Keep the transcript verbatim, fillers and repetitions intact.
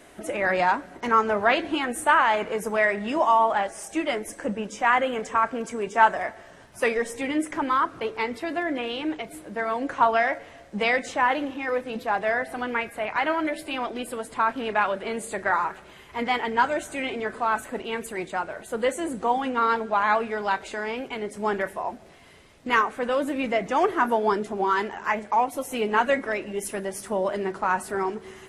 area, and on the right hand side is where you all as students could be chatting and talking to each other. So your students come up, they enter their name, it's their own color, they're chatting here with each other. Someone might say, I don't understand what Lisa was talking about with Instagraph. And then another student in your class could answer each other. So this is going on while you're lecturing, and it's wonderful. Now, for those of you that don't have a one-to-one, I also see another great use for this tool in the classroom.